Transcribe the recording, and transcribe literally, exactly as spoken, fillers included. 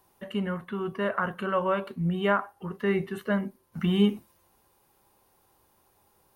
Zehazki neurtu dute arkeologoek mila urte dituzten bi